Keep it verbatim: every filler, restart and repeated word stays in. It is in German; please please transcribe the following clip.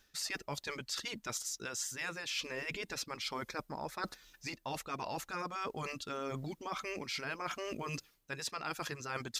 fokussiert auf den Betrieb, dass es sehr, sehr schnell geht, dass man Scheuklappen aufhat, sieht Aufgabe, Aufgabe und äh, gut machen und schnell machen und dann ist man einfach in seinem Betrieb